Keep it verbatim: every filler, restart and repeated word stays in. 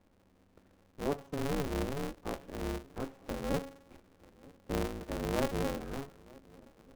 What's the meaning of an asterisk in the nebula?